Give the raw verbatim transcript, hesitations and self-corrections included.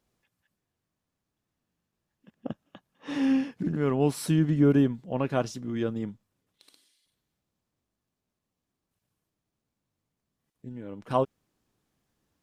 Bilmiyorum, o suyu bir göreyim. Ona karşı bir uyanayım. Bilmiyorum. Kalk